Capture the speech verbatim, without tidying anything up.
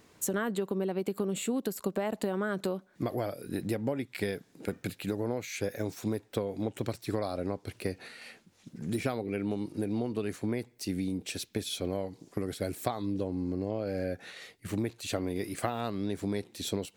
personaggio come l'avete conosciuto, scoperto e amato? Ma guarda, Diabolik, per, per chi lo conosce, è un fumetto molto particolare, no? Perché diciamo che nel, nel mondo dei fumetti vince spesso, no? Quello che sia il fandom, no? E i fumetti, diciamo, i fan, i fumetti sono